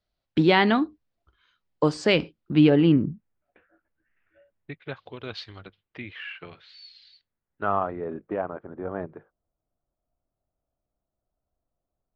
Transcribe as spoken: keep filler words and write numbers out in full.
piano o C, violín. Teclas, cuerdas y martillos. No, y el piano, definitivamente.